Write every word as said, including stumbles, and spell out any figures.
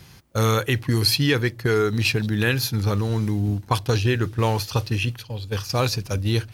Euh, et puis aussi, avec euh, Michel Mullens, nous allons nous partager le plan stratégique transversal, c'est-à-dire